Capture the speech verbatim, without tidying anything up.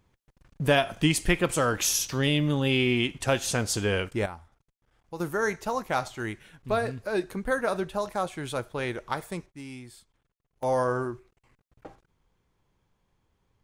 that these pickups are extremely touch sensitive. Yeah. Well, they're very Telecaster-y, but mm-hmm. uh, compared to other Telecasters I've played, I think these are